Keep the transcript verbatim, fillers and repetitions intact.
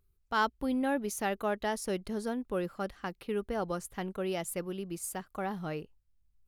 পাপ পুণ্যৰ বিচাৰকৰ্তা চৈধ্যজন পৰিষদ সাক্ষীৰূপে অৱস্থান কৰি আছে বুলি বিশ্বাস কৰা হয়